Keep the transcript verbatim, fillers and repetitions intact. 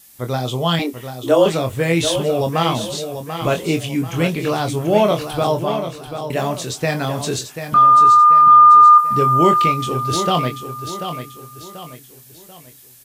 a glass of wine, those are very small amounts. But if you drink a glass of water, twelve ounces, ten ounces, ten ounces, the workings of the stomach, of the stomach, of the stomach.